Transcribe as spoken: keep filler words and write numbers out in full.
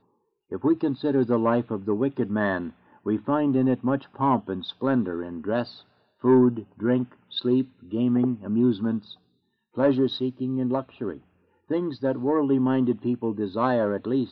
If we consider the life of the wicked man, we find in it much pomp and splendor in dress, food, drink, sleep, gaming, amusements, pleasure-seeking, and luxury, things that worldly-minded people desire at least